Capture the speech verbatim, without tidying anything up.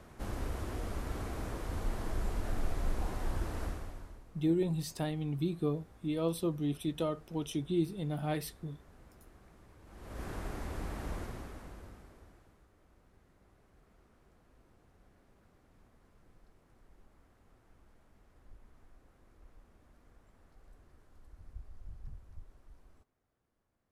During his time in Vigo, he also briefly taught Portuguese in a high school.